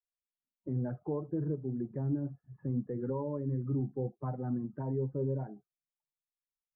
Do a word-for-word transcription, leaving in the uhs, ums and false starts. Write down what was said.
En las Cortes Republicanas se integró en el Grupo Parlamentario Federal.